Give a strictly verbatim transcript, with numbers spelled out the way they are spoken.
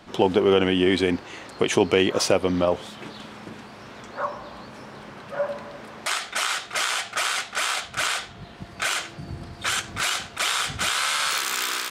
plug that we're going to be using, which will be a seven mil.